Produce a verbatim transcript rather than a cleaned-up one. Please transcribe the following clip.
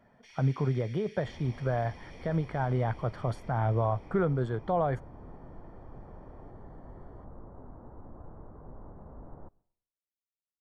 amikor ugye gépesítve, kemikáliákat használva, különböző talaj